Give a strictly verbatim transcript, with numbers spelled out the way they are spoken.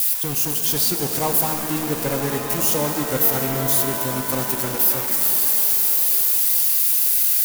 C'è un successivo crowdfunding per avere più soldi per fare i mostri con i Practical Effects.